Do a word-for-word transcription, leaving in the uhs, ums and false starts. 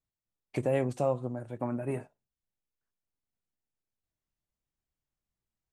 que te haya gustado, que me recomendarías.